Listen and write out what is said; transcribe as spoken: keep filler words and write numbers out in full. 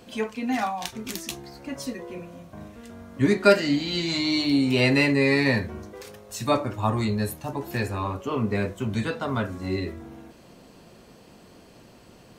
귀엽긴 해요. 스케치 느낌이. 여기까지 이 얘네는 집 앞에 바로 있는 스타벅스에서 좀 내가 좀 늦었단 말이지.